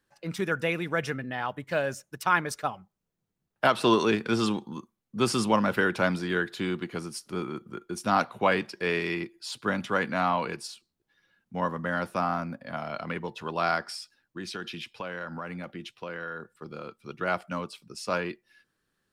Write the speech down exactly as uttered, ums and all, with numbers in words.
into their daily regimen now because the time has come. Absolutely. This is this is one of my favorite times of the year too, because it's the, the it's not quite a sprint right now. It's more of a marathon. Uh, I'm able to relax, research each player. I'm writing up each player for the for the draft notes for the site.